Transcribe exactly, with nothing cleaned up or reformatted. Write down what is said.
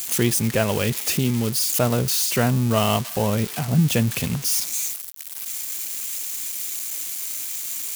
Freeze and Galloway. Team was fellow Stranraer boy Alan Jenkins.